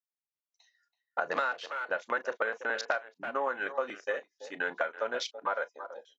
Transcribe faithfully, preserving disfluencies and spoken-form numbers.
Además, las manchas parecen estar no en el códice, sino en calzones más recientes.